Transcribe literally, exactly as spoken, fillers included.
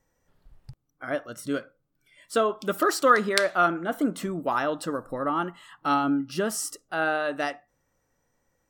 All right, let's do it. So the first story here, um, nothing too wild to report on, um, just uh, that